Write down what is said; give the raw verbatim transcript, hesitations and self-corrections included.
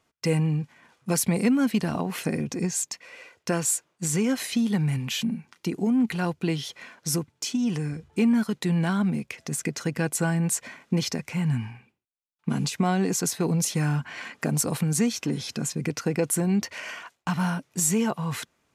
Denn was mir immer wieder auffällt, ist, dass sehr viele Menschen die unglaublich subtile innere Dynamik des Getriggertseins nicht erkennen. Manchmal ist es für uns ja ganz offensichtlich, dass wir getriggert sind, aber sehr oft